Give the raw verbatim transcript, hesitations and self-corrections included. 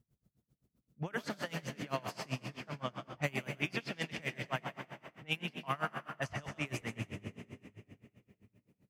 What are some things that y'all see just from a, hey, like these are some indicators, like things aren't as healthy as they need to be?